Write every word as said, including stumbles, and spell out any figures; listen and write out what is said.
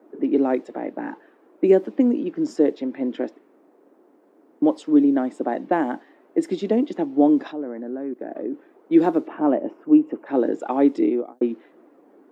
that you liked about that. The other thing that you can search in Pinterest, what's really nice about that is because you don't just have one colour in a logo, you have a palette, a suite of colours. I do. I